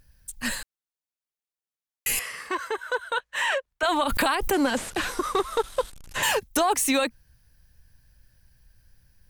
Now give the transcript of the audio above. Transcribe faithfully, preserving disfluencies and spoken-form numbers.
Tavo katinas toks juok